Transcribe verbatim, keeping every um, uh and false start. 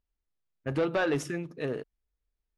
دول بقى الاسنت